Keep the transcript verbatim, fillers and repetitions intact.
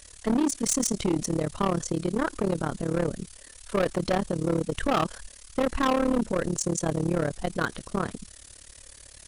and these vicissitudes in their policy did not bring about their ruin, for at the death of Louis the Twelfth, their power and importance in southern Europe had not declined.